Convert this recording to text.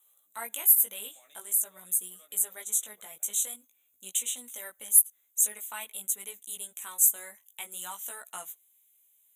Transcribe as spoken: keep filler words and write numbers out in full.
Our guest today, Alyssa Rumsey, is a registered dietitian, nutrition therapist, certified intuitive eating counselor, and the author of